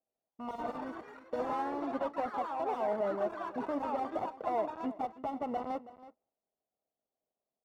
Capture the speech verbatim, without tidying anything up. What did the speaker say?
Mas eu não diria que é excepcional, velho. Inclusive, é, é, excepção também é